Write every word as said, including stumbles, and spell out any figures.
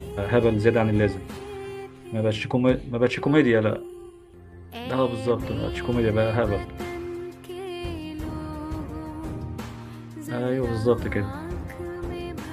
هبل زيادة عن اللازم. ما بقتش كومي... ما بقتش كوميديا، لا اه بالظبط، ما بقتش كوميديا، بقى هبل. ايوه بالظبط كده.